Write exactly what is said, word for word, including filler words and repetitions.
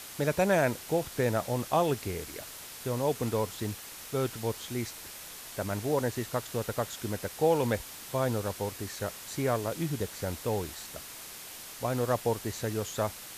Meillä tänään kohteena on Algeria. Se on Open Doorsin World Watch List tämän vuoden, siis kaksituhattakaksikymmentäkolme, vainoraportissa sijalla yhdeksäntoista. Vainoraportissa, jossa